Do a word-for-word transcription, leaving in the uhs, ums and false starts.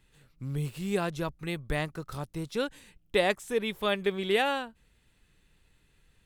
मिगी अज्ज अपने बैंक खाते च टैक्स रिफंड मिलेआ।